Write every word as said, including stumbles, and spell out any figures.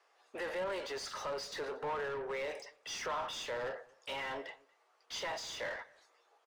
The village is close to the border with Shropshire and Cheshire.